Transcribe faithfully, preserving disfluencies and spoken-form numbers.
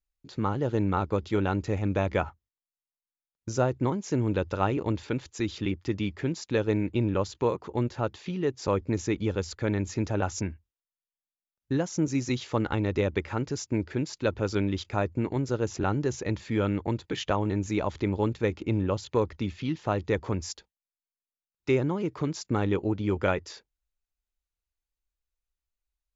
Malerin Margot Jolanthe Hemberger. Seit neunzehnhundertdreiundfünfzig lebte die Künstlerin in Losburg und hat viele Zeugnisse ihres Könnens hinterlassen. Lassen Sie sich von einer der bekanntesten Künstlerpersönlichkeiten unseres Landes entführen und bestaunen Sie auf dem Rundweg in Losburg die Vielfalt der Kunst. Der neue Kunstmeile Audioguide.